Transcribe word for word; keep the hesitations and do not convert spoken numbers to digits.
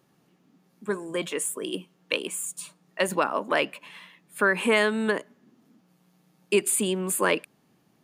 religiously based as well. Like for him, it seems like